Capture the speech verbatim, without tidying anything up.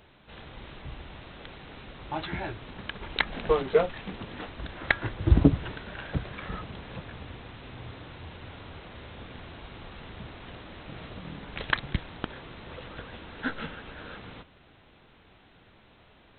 Watch your head. Thumbs up.